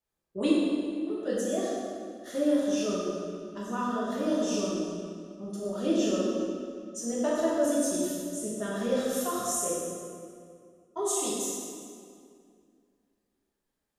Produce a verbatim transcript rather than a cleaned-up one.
Oui, on peut dire rire jaune. Avoir un rire jaune. Quand on rit jaune, ce n'est pas très positif. C'est un rire forcé. Ensuite,